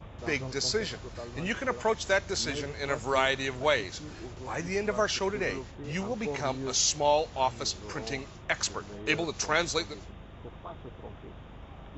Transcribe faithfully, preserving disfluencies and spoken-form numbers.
big decision. And you can approach that decision in a variety of ways. By the end of our show today, you will become a small office printing expert, able to translate the